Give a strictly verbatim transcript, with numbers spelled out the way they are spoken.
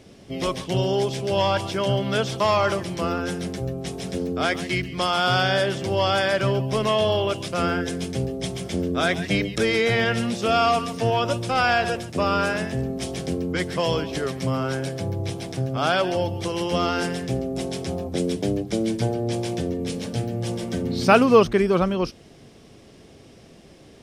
The close watch on this heart of mine, I keep my eyes wide open all the time. I keep the ends out for the tie that binds, because you're mine, I walk the line. Saludos, queridos amigos.